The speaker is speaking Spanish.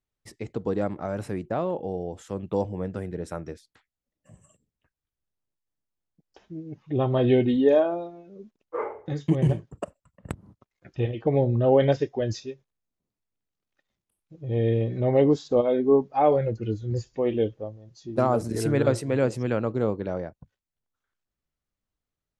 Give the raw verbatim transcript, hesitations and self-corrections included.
¿Esto podría haberse evitado o son todos momentos interesantes? La mayoría es buena, tiene como una buena secuencia. Eh, no me gustó algo. Ah, bueno, pero es un spoiler también, si No, la quieres decímelo, ver. decímelo, decímelo, no creo que la vea.